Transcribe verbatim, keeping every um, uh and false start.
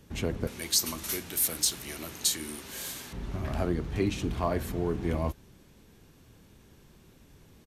Check that makes them a good defensive unit to uh, having a patient high forward the off.